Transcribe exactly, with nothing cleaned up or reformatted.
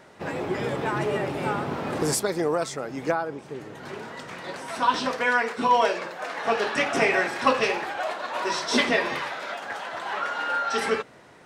He's expecting a restaurant. You gotta be kidding me. Sacha Baron Cohen from The Dictator is cooking this chicken just with